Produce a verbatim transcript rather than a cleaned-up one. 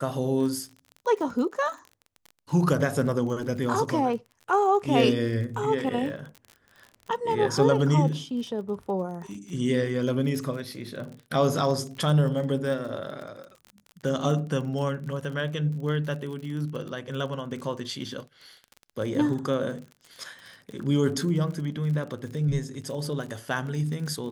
Cajos. Like a hookah? Hookah, that's another word that they also call it. Okay. Oh, okay. Yeah, Oh, yeah, okay. yeah, I've never yeah. So heard it called Lebanese, shisha before. yeah, yeah, Lebanese call it shisha. I was I was trying to remember the the uh, the more North American word that they would use, but like in Lebanon they called it shisha. But yeah, No. hookah. We were too young to be doing that, but the thing is, it's also like a family thing. So